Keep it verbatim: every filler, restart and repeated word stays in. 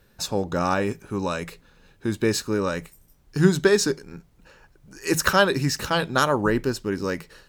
asshole guy who like who's basically like who's basic. It's kind of he's kind of not a rapist, but he's like